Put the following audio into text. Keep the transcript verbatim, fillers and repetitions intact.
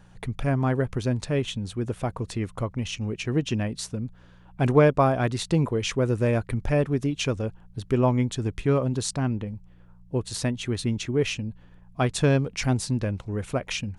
compare my representations with the faculty of cognition which originates them, and whereby I distinguish whether they are compared with each other as belonging to the pure understanding or to sensuous intuition, I term transcendental reflection.